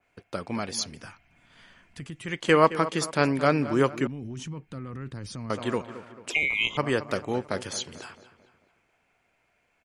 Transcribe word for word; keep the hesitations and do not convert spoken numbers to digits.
였다고 말했습니다. 특히 튀르키예와 파키스탄 간 무역 규모 오십억 달러를 달성하기로 합의했다고 밝혔습니다.